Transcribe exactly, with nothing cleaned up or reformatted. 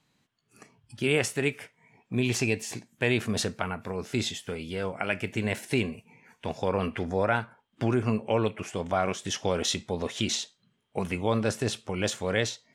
Η κυρία Στρίκ μίλησε για τις περίφημες επαναπροωθήσεις στο Αιγαίο, αλλά και την ευθύνη των χωρών του Βορρά που ρίχνουν όλο τους το βάρος στις χώρες υποδοχής, οδηγώντας τες πολλές φορές